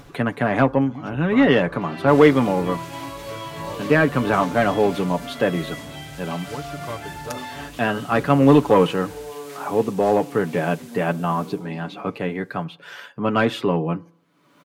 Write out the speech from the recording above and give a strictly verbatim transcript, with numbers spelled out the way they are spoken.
can I can I help him? I said, yeah, yeah, come on. So I wave him over. And Dad comes out and kind of holds him up, steadies him. You know? And I come a little closer. I hold the ball up for Dad. Dad nods at me. I said, okay, here comes. I'm a nice slow one.